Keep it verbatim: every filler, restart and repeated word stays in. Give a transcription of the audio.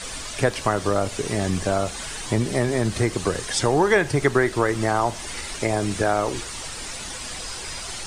catch my breath and, uh, and, and, and take a break. So we're going to take a break right now. And uh,